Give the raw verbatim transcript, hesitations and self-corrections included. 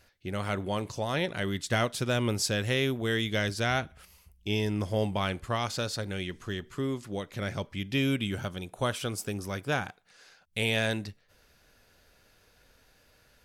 You know, had one client, I reached out to them and said, hey, where are you guys at in the home buying process? I know you're pre-approved. What can I help you do? Do you have any questions? Things like that. And